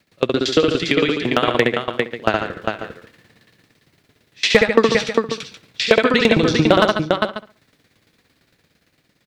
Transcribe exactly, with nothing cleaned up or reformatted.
of the socioeconomic ladder. Shepherds, shepherding was not, not